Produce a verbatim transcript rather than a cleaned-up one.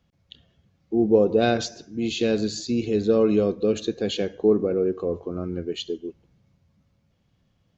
او با دست بیش از سی هزار یادداشت تشکر برای کارکنان نوشته بود.